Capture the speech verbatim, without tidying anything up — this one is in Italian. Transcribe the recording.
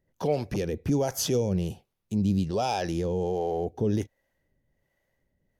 compiere più azioni individuali o collettive